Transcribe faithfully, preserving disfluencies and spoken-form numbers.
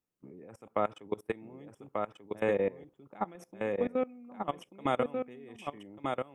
Essa parte eu gostei muito, essa parte eu gostei muito. Ah, mas com coisa normal, tipo camarão, peixe, camarão.